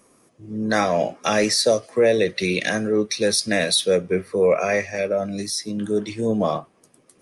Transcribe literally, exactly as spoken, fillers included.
Now I saw cruelty and ruthlessness where before I had only seen good humour.